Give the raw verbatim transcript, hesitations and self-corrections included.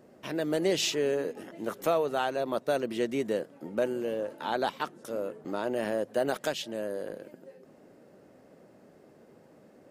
احنا مانيش نتفاوض على مطالب جديدة، بل على حق معناها تناقشنا